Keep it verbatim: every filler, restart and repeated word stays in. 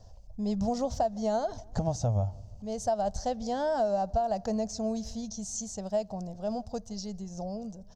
Mais bonjour Fabien. Comment ça va? Mais ça va très bien, euh, à part la connexion Wi-Fi, qu'ici c'est vrai qu'on est vraiment protégé des ondes.